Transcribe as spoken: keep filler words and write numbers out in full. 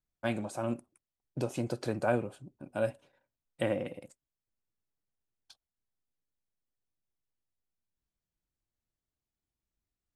A mí que me costaron doscientos treinta euros, ¿vale? Eh,